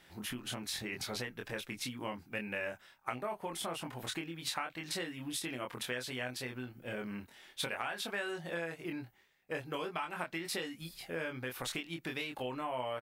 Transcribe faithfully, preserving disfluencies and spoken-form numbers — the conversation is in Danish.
utvivlsomt interessante perspektiver, men øh, andre kunstnere, som på forskellige vis har deltaget i udstillinger på tværs af jerntæppet. Øh, så det har altså været øh, en, øh, noget, mange har deltaget i øh, med forskellige bevæggrunde, og